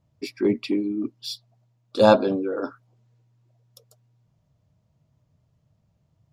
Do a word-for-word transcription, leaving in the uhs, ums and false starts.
Straight to Stavanger.